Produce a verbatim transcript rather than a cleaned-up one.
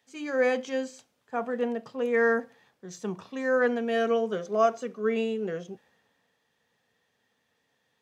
See your edges covered in the clear. There's some clear in the middle. There's lots of green. There's